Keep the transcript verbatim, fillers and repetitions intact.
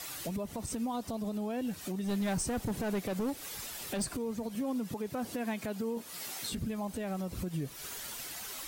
On doit forcément attendre Noël ou les anniversaires pour faire des cadeaux. Est-ce qu'aujourd'hui on ne pourrait pas faire un cadeau supplémentaire à notre Dieu ?